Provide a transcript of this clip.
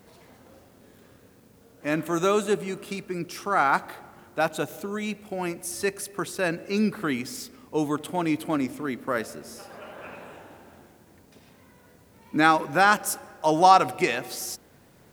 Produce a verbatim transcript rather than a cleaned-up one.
And for those of you keeping track, that's a three point six percent increase over twenty twenty-three prices. Now, that's a lot of gifts.